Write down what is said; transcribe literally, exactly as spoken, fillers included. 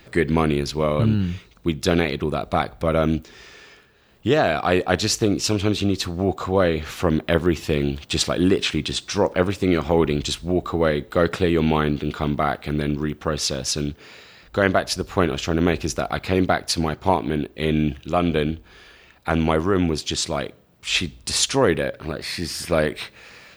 good money as well. And mm. we donated all that back. But um, yeah, I, I just think sometimes you need to walk away from everything, just like literally just drop everything you're holding, just walk away, go clear your mind and come back and then reprocess. And going back to the point I was trying to make is that I came back to my apartment in London and my room was just like, she destroyed it. Like she's like,